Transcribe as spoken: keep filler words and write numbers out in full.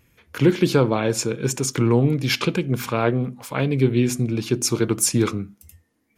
Glücklicherweise ist es gelungen, die strittigen Fragen auf einige wesentliche zu reduzieren.